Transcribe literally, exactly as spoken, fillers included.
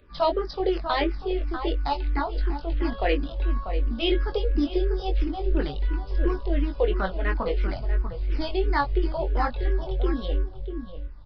ছ বছরে আইসিএসসিতে একটাও ছাত্র ফেল করেনি। দীর্ঘদিন টিচিং নিয়ে ছিলেন বলে স্কুল তৈরির পরিকল্পনা করেছিলেন। ছেলে নাতি ও অর্ধাঙ্গিনীকে নিয়ে